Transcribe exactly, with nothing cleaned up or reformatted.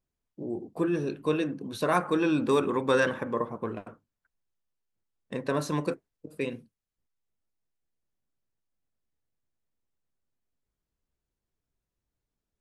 وكل كل بصراحة كل الدول أوروبا ده أنا أحب أروحها كلها. أنت مثلا ممكن تروح فين؟